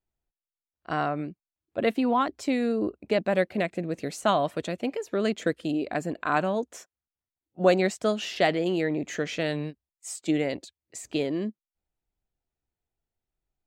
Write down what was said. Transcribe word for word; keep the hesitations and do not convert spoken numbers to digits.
Um, but if you want to get better connected with yourself, which I think is really tricky as an adult, when you're still shedding your nutrition student skin,